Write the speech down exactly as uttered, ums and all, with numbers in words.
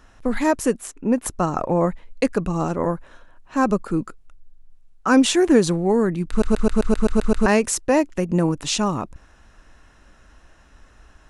Perhaps it's Mitzpah or Ichabod or Habakkuk. I'm sure there's a word you put, put, put, put, put, put, put. I expect they'd know at the shop.